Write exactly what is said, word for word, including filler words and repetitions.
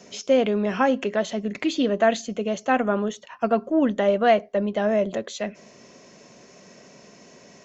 Ministeerium ja haigekassa küll küsivad arstide käest arvamust, aga kuulda ei võeta, mida öeldakse.